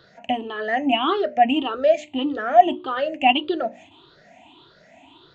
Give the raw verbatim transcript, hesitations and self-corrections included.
அதனால நியாயப்படி ரமேஷ்க்கு நாலு காயின் கிடைக்கணும்.